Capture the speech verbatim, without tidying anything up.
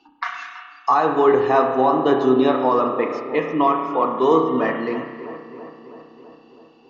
I would have won the Junior Olympics if not for those meddling